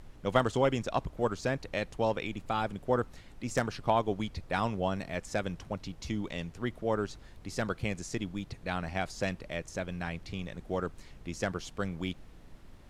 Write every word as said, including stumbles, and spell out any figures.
November soybeans up a quarter cent at twelve eighty-five and a quarter. December Chicago wheat down one at seven twenty-two and three quarters. December Kansas City wheat down a half cent at seven nineteen and a quarter. December spring wheat